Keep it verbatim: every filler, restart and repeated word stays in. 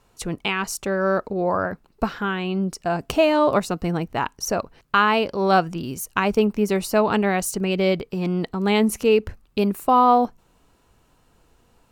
to an aster or behind a kale or something like that. So I love these. I think these are so underestimated in a landscape in fall.